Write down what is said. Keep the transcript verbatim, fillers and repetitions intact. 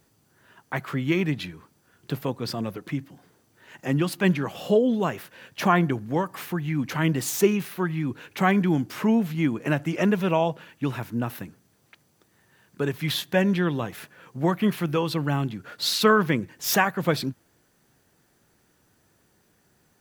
I created you to focus on other people. And you'll spend your whole life trying to work for you, trying to save for you, trying to improve you. And at the end of it all, you'll have nothing. But if you spend your life working for those around you, serving, sacrificing,